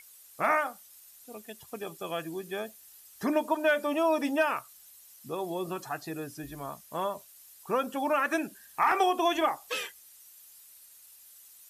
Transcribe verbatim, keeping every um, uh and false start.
어? 저렇게 철이 없어가지고 이제 등록금 낼 돈이 어딨냐? 너 원서 자체를 쓰지 마. 어? 그런 쪽으로는 하여튼 아무것도 거지 마.